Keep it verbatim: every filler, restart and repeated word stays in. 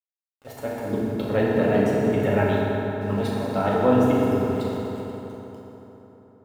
Es tracta d'un torrent de range mediterrani, només porta aigua els dies de pluja.